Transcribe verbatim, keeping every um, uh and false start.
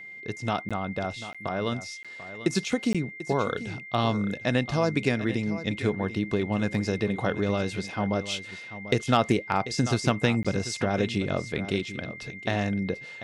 it's not non-dash violence. It's a tricky it's word. A tricky um, word. And until um, I began reading I into it more deeply, one of the things I didn't quite realize was how much it's not the absence of something, but a strategy of engagement. And